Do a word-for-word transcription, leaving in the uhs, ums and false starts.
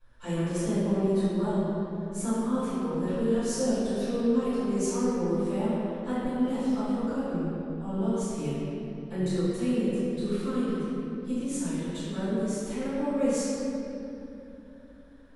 I understand only too well. Some article that would have served to throw light on this horrible affair had been left or forgotten, or lost here, and to obtain it, to find it, he decided to run this terrible risk.